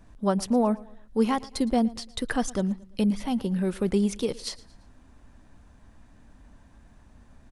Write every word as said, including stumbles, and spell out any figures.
Once more, we had to bend to custom in thanking her for these gifts.